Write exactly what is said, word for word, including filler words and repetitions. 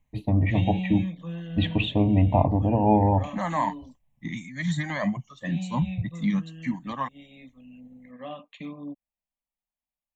Questo invece è un po' più discorso inventato, però No, no, i- invece secondo me ha molto senso e ti dirò di più, loro